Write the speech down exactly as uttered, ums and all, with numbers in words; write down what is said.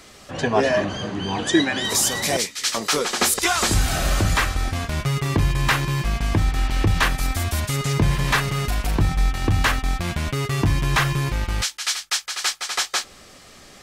Too much. Yeah. Too many. It's okay. I'm good. Let's go.